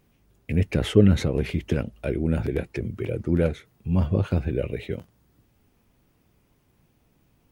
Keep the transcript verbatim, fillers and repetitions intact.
En esta zona se registran algunas de las temperaturas más bajas de la región.